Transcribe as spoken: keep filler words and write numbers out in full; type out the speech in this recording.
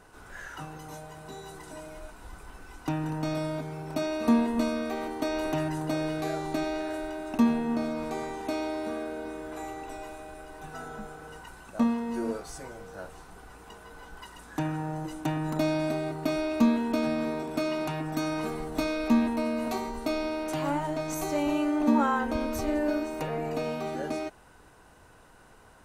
Testing one, two, three.